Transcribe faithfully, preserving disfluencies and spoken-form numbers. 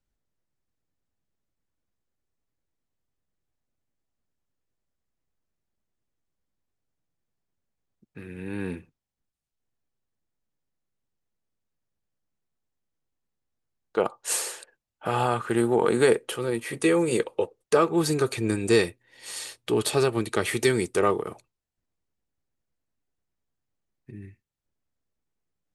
음, 그니까, 아, 그리고 이게 저는 휴대용이 없다고 생각했는데 또 찾아보니까 휴대용이 있더라고요. 음.